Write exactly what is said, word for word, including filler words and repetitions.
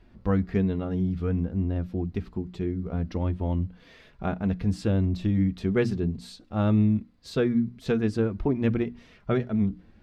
broken and uneven and therefore difficult to uh, drive on, uh, and a concern to to residents. Um, so so there's a point there, but it, I mean, um,